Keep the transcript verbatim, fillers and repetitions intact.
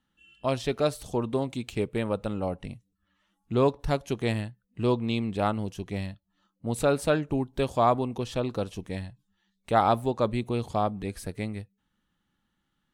اور شکست خوردوں کی کھیپیں وطن لوٹیں۔ لوگ تھک چکے ہیں، لوگ نیم جان ہو چکے ہیں، مسلسل ٹوٹتے خواب ان کو شل کر چکے ہیں۔ کیا اب وہ کبھی کوئی خواب دیکھ سکیں گے؟